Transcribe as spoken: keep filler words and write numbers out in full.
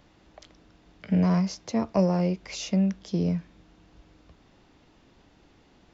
настя лайк щенки